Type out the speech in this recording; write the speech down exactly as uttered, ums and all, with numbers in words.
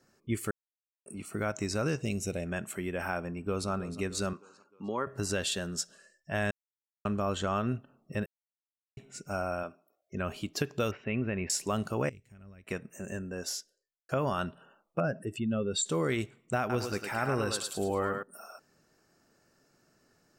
you for, you forgot these other things that I meant for you to have. And he goes on and gives them more possessions. And Jean Valjean, and uh, you know, he took those things and he slunk away, kind of like in, in this koan. But if you know the story, that, that was, was the, the catalyst, catalyst for uh,